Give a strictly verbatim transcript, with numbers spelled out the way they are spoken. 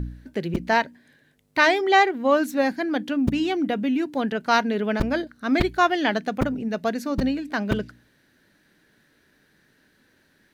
தெரிவித்தார். Daimler, Volkswagen மற்றும் B M W போன்ற கார் நிறுவனங்கள் அமெரிக்காவில் நடத்தப்படும் இந்த பரிசோதனையில் தங்களுக்கு